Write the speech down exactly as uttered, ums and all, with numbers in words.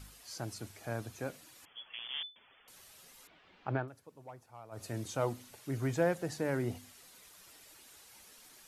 sense of curvature. And then let's put the white highlight in. So we've reserved this area